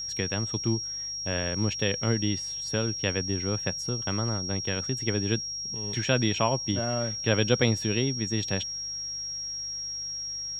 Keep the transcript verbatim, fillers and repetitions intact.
ce que t'aimes. Surtout, euh, moi, j'étais un des seuls qui avait déjà fait ça, vraiment, dans, dans les carrosseries, qui avait déjà mm. touché à des chars, puis ah ouais. qui avait déjà peinturé, puis j'étais...